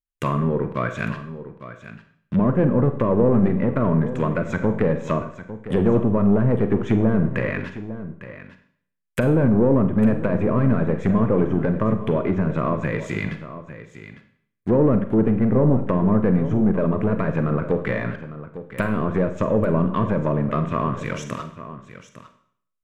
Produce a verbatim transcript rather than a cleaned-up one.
Nuorukaisen. Martin odottaa Rolandin epäonnistuvan tässä kokeessa ja joutuvan lähetetyksi länteen. Tällöin Roland menettäisi ainaiseksi mahdollisuuden tarttua isänsä aseisiin. Roland kuitenkin romuttaa Martinin suunnitelmat läpäisemällä kokeen, pääasiassa ovelan asevalintansa ansiosta.